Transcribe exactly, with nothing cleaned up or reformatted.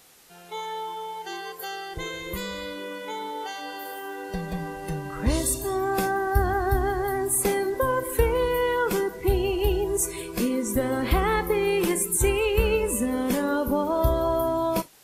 Christmas in the Philippines is the happiest season of all.